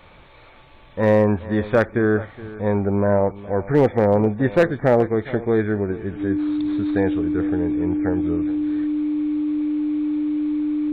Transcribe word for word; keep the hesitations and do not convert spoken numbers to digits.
and the effector and the mount are pretty much my own. The effector kind of looks like Trick Laser, but it, it, it's substantially different in, in terms of